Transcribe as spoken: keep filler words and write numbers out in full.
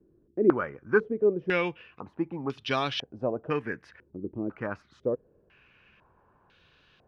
Anyway, this week on the show, I'm speaking with Josh Zelikovic of the podcast Start.